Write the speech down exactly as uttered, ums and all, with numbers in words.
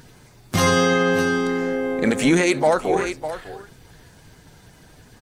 And if you hate Barkworth,